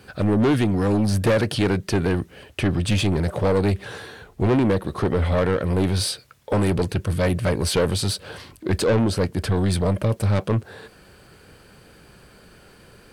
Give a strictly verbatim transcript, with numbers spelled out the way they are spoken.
and removing rules dedicated to the to reducing inequality will only make recruitment harder and leave us unable to provide vital services. It's almost like the Tories want that to happen.